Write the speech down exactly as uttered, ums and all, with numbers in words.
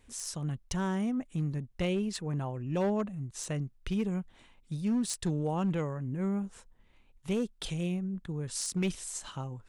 once on a time, in the days when our Lord and Saint Peter used to wander on earth, they came to a smith's house.